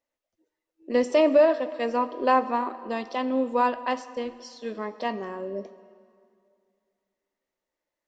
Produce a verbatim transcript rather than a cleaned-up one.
Le symbole représente l'avant d'un canot-voile aztèque sur un canal.